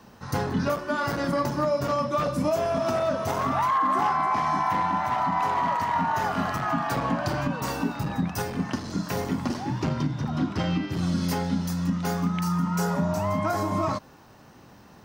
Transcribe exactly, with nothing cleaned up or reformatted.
The man is a pro, no God's word.